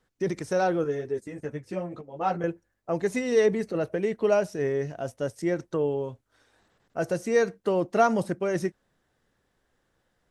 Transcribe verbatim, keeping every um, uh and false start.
tiene que ser algo de, de ciencia ficción como Marvel. Aunque sí he visto las películas, eh, hasta cierto, hasta cierto tramo se puede decir